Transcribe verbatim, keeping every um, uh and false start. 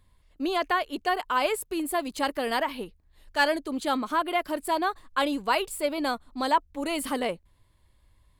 मी आता इतर आय.एस.पी.चा विचार करणार आहे, कारण तुमच्या महागड्या खर्चानं आणि वाईट सेवेनं मला पुरे झालंय.